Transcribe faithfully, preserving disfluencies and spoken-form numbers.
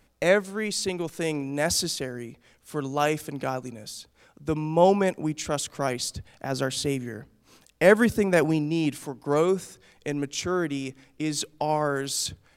every single thing necessary for life and godliness. The moment we trust Christ as our Savior, everything that we need for growth and maturity is ours